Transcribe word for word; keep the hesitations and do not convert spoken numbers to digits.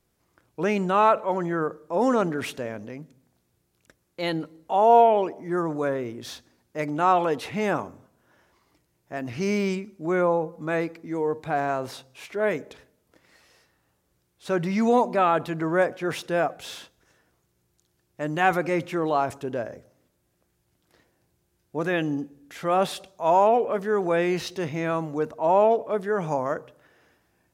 Lean not on your own understanding. In all your ways acknowledge Him, and He will make your paths straight. So do you want God to direct your steps and navigate your life today? Well, then trust all of your ways to Him with all of your heart,